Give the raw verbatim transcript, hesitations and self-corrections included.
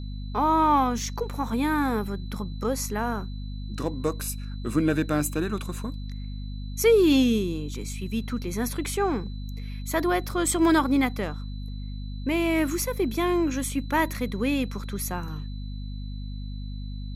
Oh, je comprends rien, votre Dropbox là. Dropbox, vous ne l'avez pas installé l'autre fois ? Si, j'ai suivi toutes les instructions. Ça doit être sur mon ordinateur. Mais vous savez bien que je suis pas très douée pour tout ça.